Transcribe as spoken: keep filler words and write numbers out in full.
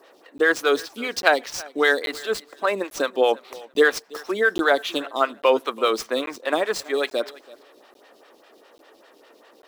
there's those few texts where it's just plain and simple. There's clear direction on both of those things, and I just feel like that's